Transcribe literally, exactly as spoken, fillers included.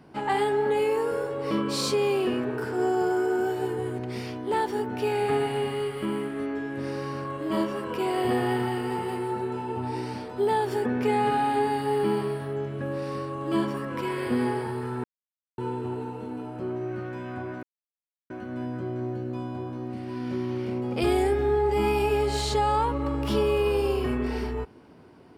I knew she could love again, love again, love again, love again. In these shopkeep